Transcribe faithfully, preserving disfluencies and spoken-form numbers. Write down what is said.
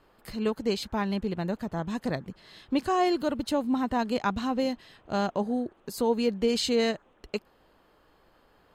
ලෝක දේශපාලනය පිළිබඳව කතා බහ කරද්දී මිඛායිල් ගොර්බචෝව් මහතාගේ අභාවය ඔහු සෝවියට් දේශය